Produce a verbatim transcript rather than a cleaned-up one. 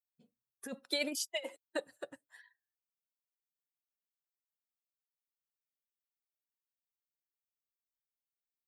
Tıp gelişti.